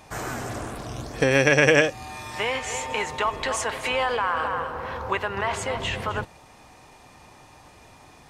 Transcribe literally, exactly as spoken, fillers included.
This is Doctor Sophia Lamb with a message for the